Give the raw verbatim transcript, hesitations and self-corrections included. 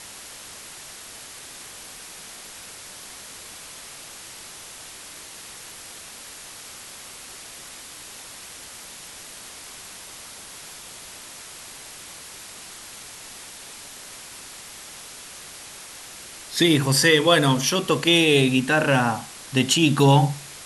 Sí, José, bueno, yo toqué guitarra de chico.